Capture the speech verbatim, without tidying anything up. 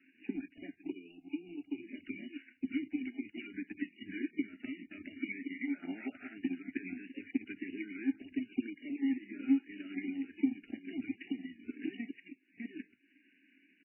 sur le transport. Dans notre reportage, deux points de contrôle avaient été ciblés ce matin. Appartenant au village, un des antennes d'infraction ont été relevées portant sur le travail illégal et la réglementation du transport de marchandises.